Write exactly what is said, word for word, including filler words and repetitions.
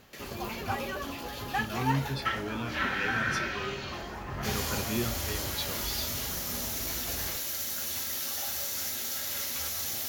Finalmente se revela la elegancia, pero perdida e emociones.